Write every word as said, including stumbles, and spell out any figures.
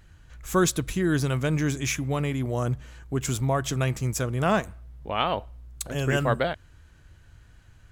first appears in Avengers issue one eighty-one, which was March of nineteen seventy-nine. Wow. That's and pretty then, far back.